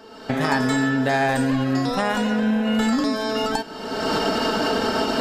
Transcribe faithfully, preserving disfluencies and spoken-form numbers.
ทันดันทัน